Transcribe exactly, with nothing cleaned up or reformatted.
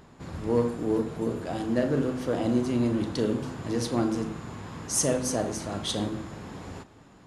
Work, work, work. I never looked for anything in return. I just wanted self-satisfaction.